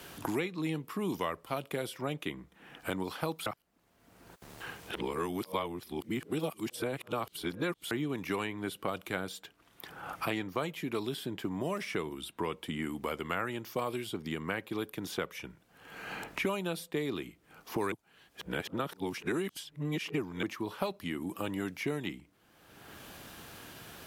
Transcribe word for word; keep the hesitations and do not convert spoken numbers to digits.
greatly improve our podcast ranking and will help. Are you enjoying this podcast? I invite you to listen to more shows brought to you by the Marian Fathers of the Immaculate Conception. Join us daily for which will help you on your journey.